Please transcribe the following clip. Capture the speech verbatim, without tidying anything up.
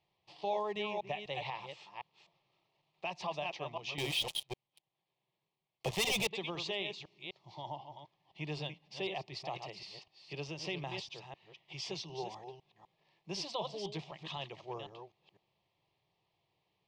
authority that they have. That's how that term was used. But then you get to verse eight. Oh, he doesn't say epistates. He doesn't say master. He says Lord. This is a whole different kind of word.